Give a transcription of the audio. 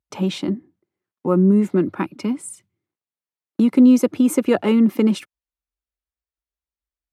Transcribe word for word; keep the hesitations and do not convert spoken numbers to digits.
meditation or a movement practice. You can use a piece of your own finished